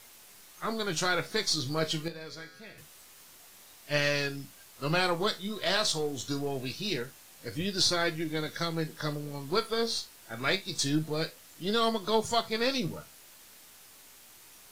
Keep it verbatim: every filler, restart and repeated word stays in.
I'm going to try to fix as much of it as I can. And no matter what you assholes do over here, if you decide you're going to come in, come along with us, I'd like you to, but you know I'm going to go fucking anywhere.